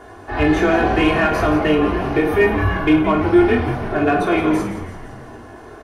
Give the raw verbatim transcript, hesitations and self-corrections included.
ensure they have something different being contributed, and that's why you